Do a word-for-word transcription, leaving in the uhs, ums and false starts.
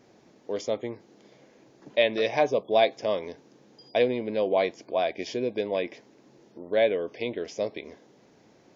or something. And it has a black tongue. I don't even know why it's black. It should have been like red or pink or something.